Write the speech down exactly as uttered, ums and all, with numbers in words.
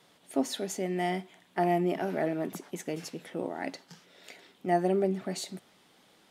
phosphorus in there, and then the other element is going to be chloride. Now the number in the question